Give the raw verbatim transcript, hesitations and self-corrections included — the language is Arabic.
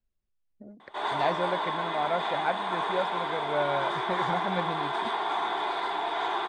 انا عايز اقول لك ان انا ما اعرفش حد فيه اصلا غير آه، محمد هنيدي.